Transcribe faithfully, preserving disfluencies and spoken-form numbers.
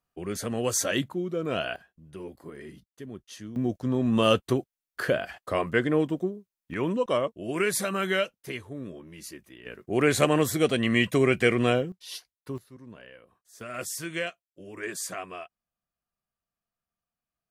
俺様は最高だな。どこへ行っても注目の的か。完璧な男？呼んだか？俺様が手本を見せてやる。俺様の姿に見とれてるな。嫉妬するなよ。さすが俺様。